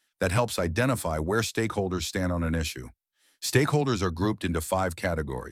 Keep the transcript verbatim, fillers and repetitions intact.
that helps identify where stakeholders stand on an issue. Stakeholders are grouped into five categories.